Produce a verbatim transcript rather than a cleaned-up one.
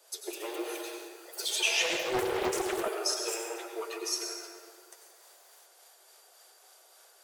It's believed it's just a shameful way to understand what is said.